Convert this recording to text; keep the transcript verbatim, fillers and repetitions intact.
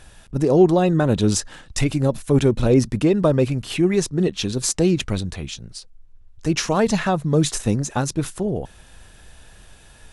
But the old line managers taking up photoplays begin by making curious miniatures of stage presentations. They try to have most things as before.